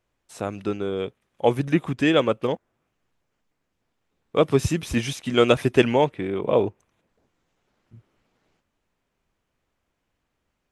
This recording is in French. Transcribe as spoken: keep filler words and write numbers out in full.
Ça me donne euh, envie de l'écouter là maintenant. Ouais, possible, c'est juste qu'il en a fait tellement que waouh.